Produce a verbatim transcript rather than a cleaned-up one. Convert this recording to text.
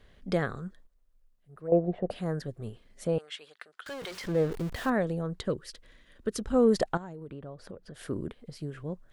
down and gravely shook hands with me, saying she had concluded to live entirely on toast, but supposed I would eat all sorts of food, as usual,